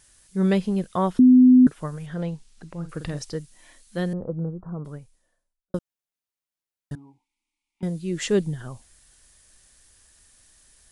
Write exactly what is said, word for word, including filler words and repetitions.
You're making it awful hard for me, honey, the boy protested, then admitted humbly. And you should know.